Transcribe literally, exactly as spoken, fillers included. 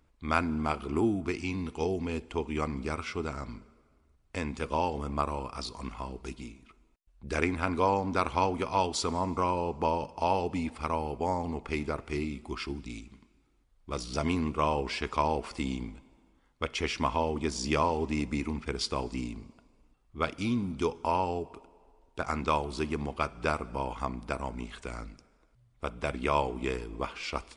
من مغلوب این قوم طغیانگر شدم، انتقام مرا از آنها بگیر. در این هنگام درهای آسمان را با آبی فراوان و پی در پی گشودیم و زمین را شکافتیم و چشمه‌های زیادی بیرون فرستادیم و این دو آب به اندازه مقدر با هم درآمیختند و دریای وحشتناک